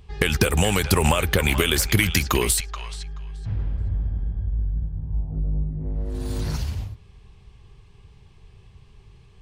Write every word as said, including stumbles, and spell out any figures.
El termómetro marca niveles críticos.